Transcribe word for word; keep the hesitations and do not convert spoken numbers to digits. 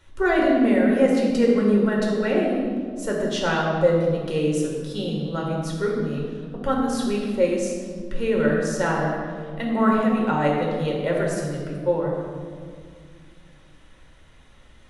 "Bright and merry, as you did when you went away," said the child, bending a gaze of keen, loving scrutiny upon the sweet face, paler, sadder, and more heavy-eyed than he had ever seen it before.